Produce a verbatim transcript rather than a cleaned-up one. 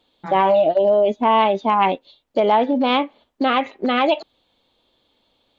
ใจเออใช่ใช่เสร็จแล้วใช่ไหมน้าน้าจะ